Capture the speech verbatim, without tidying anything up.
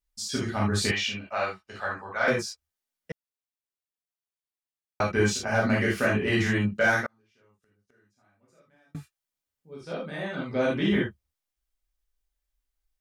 to the conversation of the carnivore diets. About this, I have my good friend Adrian back on the show for the third time. What's up, man? What's up, man? I'm glad to be here.